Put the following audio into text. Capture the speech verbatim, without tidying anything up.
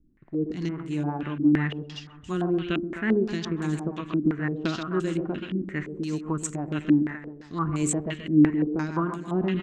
volt energiaáramlás, valamint a szállítási láncok akadozása növelik a recesszió kockázatát. A helyzetet Európában a